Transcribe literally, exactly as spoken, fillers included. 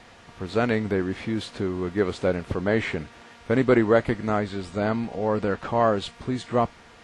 presenting, they refuse to uh, give us that information. If anybody recognizes them or their cars, please drop